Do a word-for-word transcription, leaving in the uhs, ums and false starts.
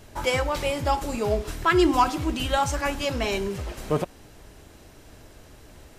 There were based on Uyo, Pani Moki Pudilla, Sakati men.